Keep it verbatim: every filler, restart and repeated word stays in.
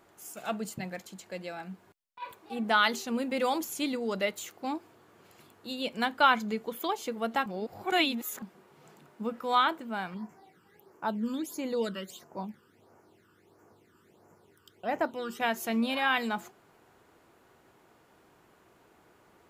с обычной горчичкой делаем. И дальше мы берем селедочку. И на каждый кусочек вот так выкладываем одну селедочку. Это получается нереально вкусно.